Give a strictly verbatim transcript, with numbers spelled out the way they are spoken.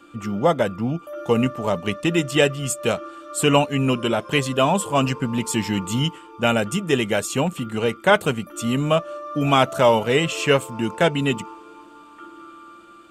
du Ouagadougou, connu pour abriter des djihadistes. Selon une note de la présidence rendue publique ce jeudi, dans la dite délégation figuraient quatre victimes. Ouma Traoré, chef de cabinet du